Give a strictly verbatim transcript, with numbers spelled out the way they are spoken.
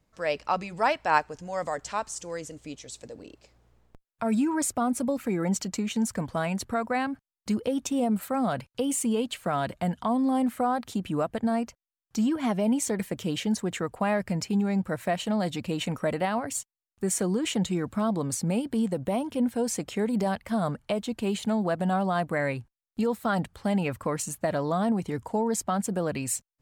break. I'll be right back with more of our top stories and features for the week. Are you responsible for your institution's compliance program? Do A T M fraud, A C H fraud, and online fraud keep you up at night? Do you have any certifications which require continuing professional education credit hours? The solution to your problems may be the bank info security dot com educational webinar library. You'll find plenty of courses that align with your core responsibilities.